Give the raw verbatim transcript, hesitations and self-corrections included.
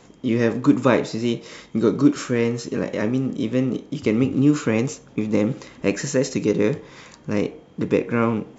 you have good vibes you see you got good friends like I mean even you can make new friends with them exercise together like the background